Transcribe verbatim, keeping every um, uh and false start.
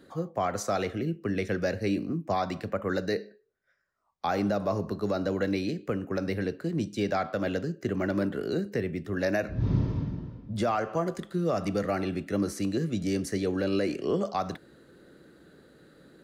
பாடசாலைகளில் பிள்ளைகள் வருகையும் பாதிக்கப்பட்டுள்ளது. ஐந்தாம் வகுப்புக்கு வந்தவுடனேயே பெண் குழந்தைகளுக்கு நிச்சயதார்த்தம் அல்லது திருமணம் என்று தெரிவித்துள்ளனர். யாழ்ப்பாணத்திற்கு அதிபர் ரணில் விக்ரமசிங்கே விஜயம் செய்ய உள்ள நிலையில் அதற்கு